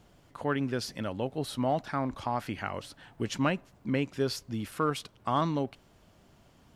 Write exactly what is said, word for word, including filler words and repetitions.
Recording this in a local small-town coffee house, which might make this the first on-location